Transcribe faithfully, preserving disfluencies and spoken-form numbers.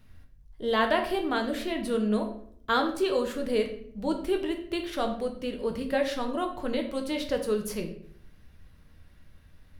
লাদাখের মানুষের জন্য আমচি ওষুধের বুদ্ধিবৃত্তিক সম্পত্তির অধিকার সংরক্ষণের প্রচেষ্টা চলছে।